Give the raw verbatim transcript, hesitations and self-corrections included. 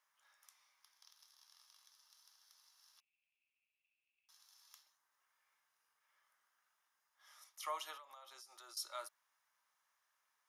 Throat hit on that isn't as, as